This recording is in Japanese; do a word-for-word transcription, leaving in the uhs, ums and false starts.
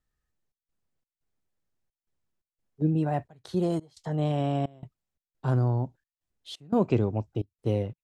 海はやっぱり綺麗でしたね。あの、シュノーケルを持って行って、